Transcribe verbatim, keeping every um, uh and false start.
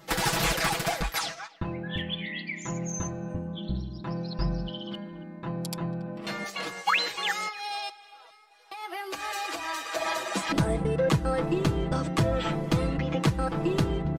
Be the